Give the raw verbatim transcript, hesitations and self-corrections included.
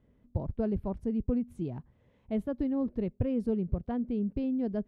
supporto alle forze di polizia. È stato inoltre preso l'importante impegno ad